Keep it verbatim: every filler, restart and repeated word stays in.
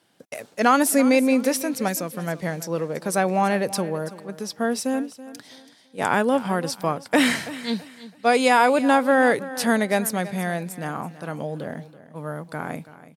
it honestly made me distance myself from my parents a little bit because I wanted it to work with this person. Yeah, I love hard as fuck. But yeah, I would never turn against my parents now that I'm older over a guy.